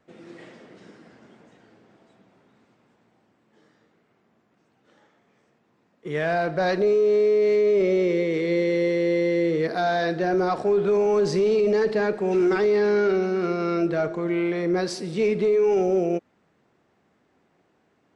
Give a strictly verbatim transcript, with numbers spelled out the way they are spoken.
يا بني آدم خذوا زينتكم عند كل مسجد